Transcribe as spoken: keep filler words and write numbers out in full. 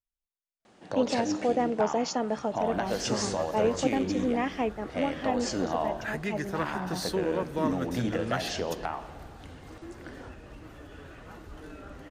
اینکه از خودم گذشتم به خاطر بچه‌هام. برای خودم چیزی نخریدم اما همیشه واسه بچه‌ها حقيقي ترى حتى الصورة ظالمة المشهد